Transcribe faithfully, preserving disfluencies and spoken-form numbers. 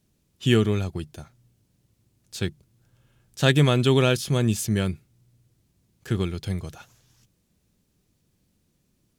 희열을 하고 있다. 즉, 자기 만족을 할 수만 있으면 그걸로 된 거다.